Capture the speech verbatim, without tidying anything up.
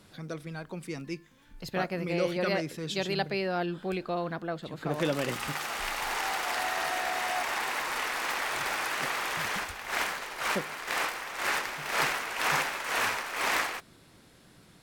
gente al final confía en ti. Espera, que, que Jordi, me dice eso Jordi le ha pedido al público un aplauso, por favor. Creo que lo merece.